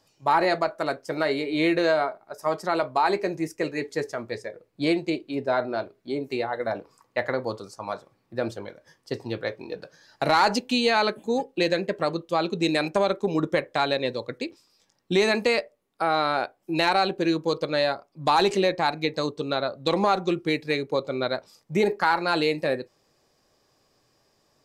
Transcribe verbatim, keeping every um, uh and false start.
భార్యాభర్తల చిన్న ఏడు సంవత్సరాల బాలికను తీసుకెళ్లి రేప్ చేసి చంపేశారు. ఏంటి ఈ దారుణాలు, ఏంటి ఆగడాలు, ఎక్కడికి పోతుంది సమాజం? ఇది అంశం మీద చర్చించే ప్రయత్నం చేద్దాం. రాజకీయాలకు లేదంటే ప్రభుత్వాలకు దీన్ని ఎంతవరకు ముడిపెట్టాలి అనేది ఒకటి, లేదంటే నేరాలు పెరిగిపోతున్నాయా, బాలికలే టార్గెట్ అవుతున్నారా, దుర్మార్గులు పేటరేగిపోతున్నారా, దీనికి కారణాలు ఏంటి అనేది